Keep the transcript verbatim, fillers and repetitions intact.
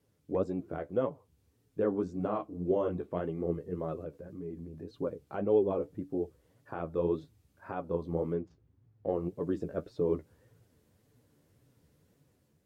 was in fact no. There was not one defining moment in my life that made me this way. I know a lot of people have those have those moments. On a recent episode,